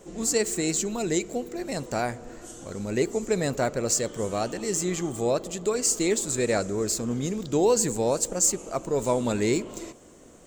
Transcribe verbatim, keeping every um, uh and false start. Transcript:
os efeitos de uma lei complementar. Agora, uma lei complementar, para ela ser aprovada, ela exige o voto de dois terços dos vereadores, são no mínimo doze votos para se aprovar uma lei